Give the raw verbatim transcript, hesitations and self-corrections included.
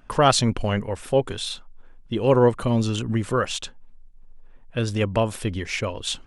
crossing point or focus, the order of cones is reversed, as the above figure shows.